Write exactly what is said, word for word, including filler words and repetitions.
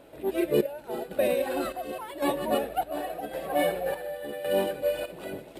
P